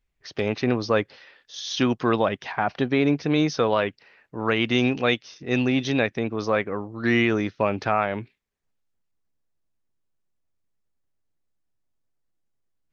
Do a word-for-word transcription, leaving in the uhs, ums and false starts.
expansion was like super like captivating to me. So like raiding like in Legion, I think was like a really fun time.